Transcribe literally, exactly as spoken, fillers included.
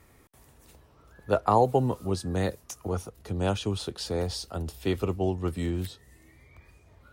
The album was met with commercial success and favorable reviews.